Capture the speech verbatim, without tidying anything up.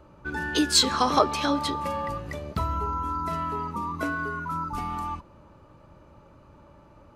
一直好好挑着。